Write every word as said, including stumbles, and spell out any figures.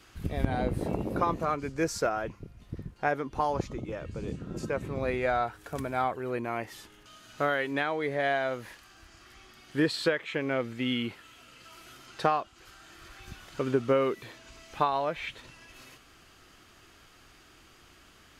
and I've compounded this side. I haven't polished it yet, but it's definitely uh, coming out really nice. All right, now we have this section of the top of the boat polished.